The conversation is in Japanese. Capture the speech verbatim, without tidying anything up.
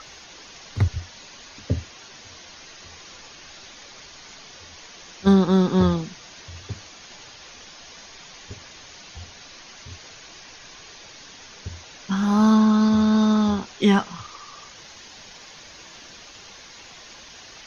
うんうんうん。ああ、いや